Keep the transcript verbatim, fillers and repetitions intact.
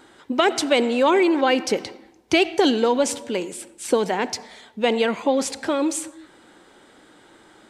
But when you're invited, take the lowest place so that when your host comes,